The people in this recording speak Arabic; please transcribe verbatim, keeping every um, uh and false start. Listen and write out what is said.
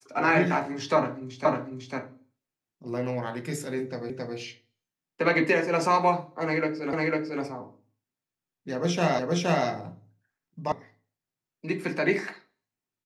انا عارف عارف المشترك المشترك المشترك. الله ينور عليك، اسال انت بقى انت يا باشا. انت بقى جبت لي اسئله صعبه، انا هجيب لك اسئله انا هجيب لك اسئله صعبه. يا باشا يا باشا ضع. ليك في التاريخ.